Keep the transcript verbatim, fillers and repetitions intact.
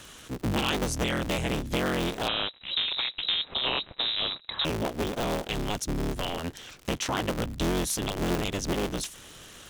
when I was there, they had a very uh, what we owe and let's move on. They tried to reduce and eliminate as many of those